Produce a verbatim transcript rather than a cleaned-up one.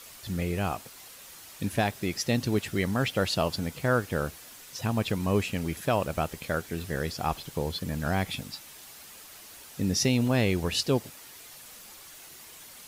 is made up. In fact, the extent to which we immersed ourselves in the character is how much emotion we felt about the character's various obstacles and interactions. In the same way, we're still